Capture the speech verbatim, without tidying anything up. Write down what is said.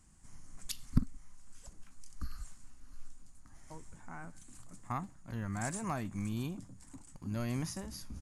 Huh? Imagine like me, no aim assist,